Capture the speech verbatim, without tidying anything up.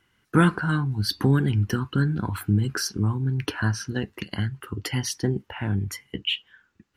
Brucker was born in Dublin of mixed Roman Catholic and Protestant parentage.